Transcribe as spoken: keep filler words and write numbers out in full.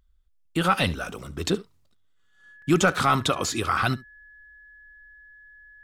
»Ihre Einladungen, bitte?« Jutta kramte aus ihrer Hand